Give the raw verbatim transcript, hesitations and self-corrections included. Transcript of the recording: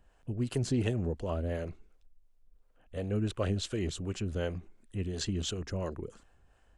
We can see him, replied Anne, and notice by his face which of them it is he is so charmed with.